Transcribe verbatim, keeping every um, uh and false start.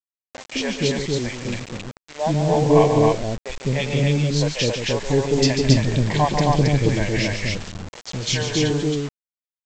in any such carefully intended contemplative action. So it's